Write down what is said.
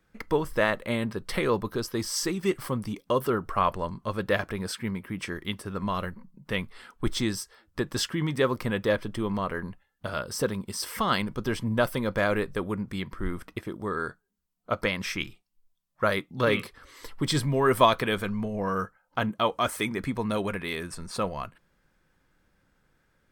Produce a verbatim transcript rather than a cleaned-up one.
both that and the tail because they save it from the other problem of adapting a screaming creature into the modern thing, which is that the Screaming Devil can adapt it to a modern uh, setting is fine, but there's nothing about it that wouldn't be improved if it were a Banshee, right? Like, mm. which is more evocative and more an, a, a thing that people know what it is and so on.